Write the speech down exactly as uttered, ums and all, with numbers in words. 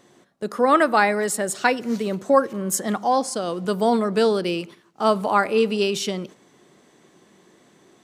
The coronavirus has heightened the importance and also the vulnerability of our aviation